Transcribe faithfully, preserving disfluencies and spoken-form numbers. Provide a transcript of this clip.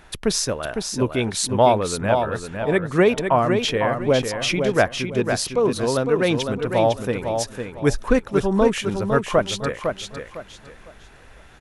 Priscilla, Priscilla, looking smaller, looking than, smaller ever, than ever, in a great armchair whence she directed the disposal and arrangement of all things, with quick little motions of her crutch stick.